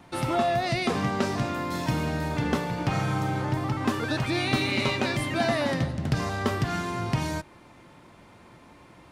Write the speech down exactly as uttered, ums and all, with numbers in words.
The demons play.